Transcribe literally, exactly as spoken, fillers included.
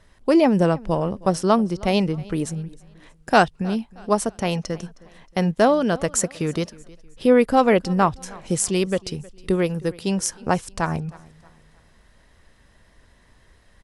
William de la Pole was long detained in prison. Courtenay was attainted, and though not executed, he recovered not his liberty during the king's lifetime.